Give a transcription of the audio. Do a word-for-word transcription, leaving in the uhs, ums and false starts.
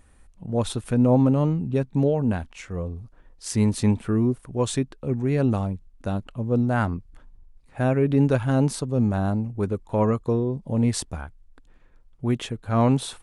Was the phenomenon yet more natural, since in truth was it a real light, that of a lamp, carried in the hands of a man with a coracle on his back, which accounts